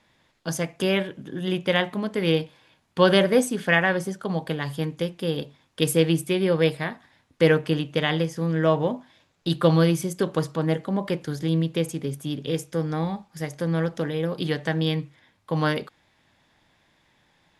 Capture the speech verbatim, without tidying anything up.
O sea, que literal, como te diré, poder descifrar a veces como que la gente que, que se viste de oveja, pero que literal es un lobo. Y como dices tú, pues poner como que tus límites y decir esto no, o sea, esto no lo tolero. Y yo también, como de,